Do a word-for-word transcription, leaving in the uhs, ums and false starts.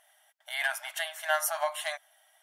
i rozliczeń finansowo-księgowych.